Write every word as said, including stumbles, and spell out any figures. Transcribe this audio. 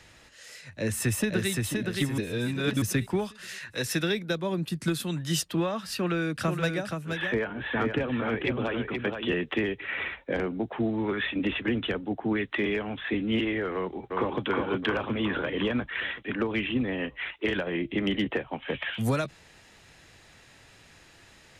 C'est Cédric, c'est Cédric qui vous donne de ses cours. Cédric, d'abord une petite leçon d'histoire sur le Krav Maga. C'est un, c'est un terme hébraïque en fait, qui a été euh, beaucoup, c'est une discipline qui a beaucoup été enseignée euh, au corps de, de l'armée israélienne, et de l'origine est, est, là, est militaire en fait. Voilà.